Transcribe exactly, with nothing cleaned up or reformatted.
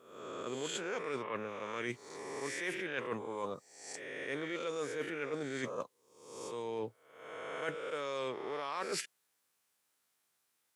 அது முடிச்சுட்டு அப்புறம் இது பண்ணுங்கிற மாதிரி ஒரு சேஃப்டி நெட் ஒன்று போடுவாங்க. எங்கள் வீட்டில் வந்து அந்த சேஃப்டி நெட் வந்து மியூசிக் தான். ஸோ பட் ஒரு ஆர்டிஸ்ட்